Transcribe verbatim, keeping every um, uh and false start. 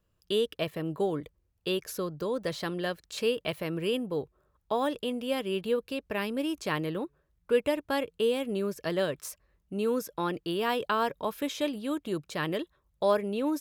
एक FM gold, एक सौ दो दशमलव छह FM rainbow, all India radio के प्राइमरी चैनलों, ट्विटर पर air news alerts, news on A I R official YouTube channel और न्यूज़